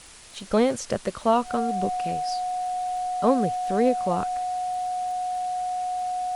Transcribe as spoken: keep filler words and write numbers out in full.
She glanced at the clock on the bookcase. Only three o'clock.